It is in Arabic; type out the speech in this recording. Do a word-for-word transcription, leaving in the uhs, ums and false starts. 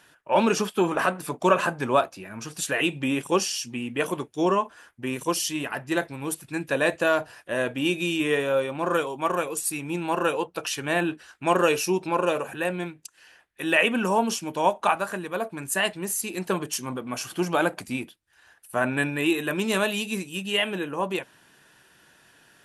عمري شفته لحد في الكوره لحد دلوقتي، يعني ما شفتش لعيب بيخش بي بياخد الكوره، بيخش يعدي لك من وسط اتنين تلاته، آه، بيجي آه، مره مره يقص يمين، مره يقطك شمال، مره يشوط، مره يروح لامم. اللعيب اللي هو مش متوقع ده، خلي بالك من ساعه ميسي انت ما, بتش... ما ب- ما شفتوش بقالك كتير. فان ان ي- لامين يامال يجي يجي يعمل اللي هو بيعمله